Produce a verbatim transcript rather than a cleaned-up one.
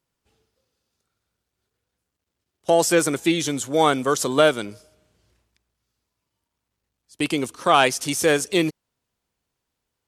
Paul says in Ephesians one, verse eleven, speaking of Christ, he says, in